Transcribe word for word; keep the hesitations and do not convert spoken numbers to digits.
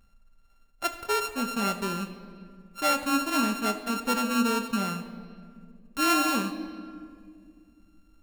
Of course we're happy. So I consider myself considered engaged now.